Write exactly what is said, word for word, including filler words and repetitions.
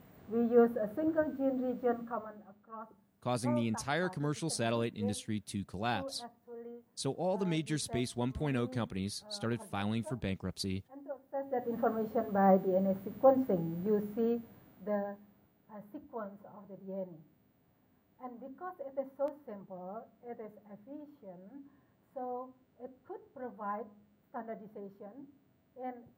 We use a single gene region common across, causing the entire commercial satellite industry to collapse. So all the major Space one point oh companies started filing for bankruptcy. And to access that information by D N A sequencing, you see the uh, sequence of the D N A. And because it is so simple, it is efficient, so it could provide standardization in